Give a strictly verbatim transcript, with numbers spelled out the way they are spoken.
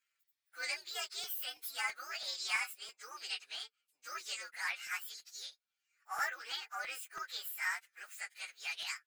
Colombia کے Santiago areas نے دو minute میں دو یلو کارڈ حاصل کیے اور انہیں اورزکو کے ساتھ رخصت کر دیا گیا۔